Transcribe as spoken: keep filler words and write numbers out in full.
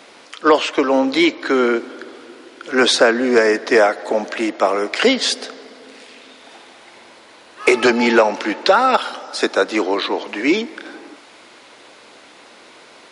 Lorsque l'on dit que le salut a été accompli par le Christ, et deux mille ans plus tard, c'est-à-dire aujourd'hui,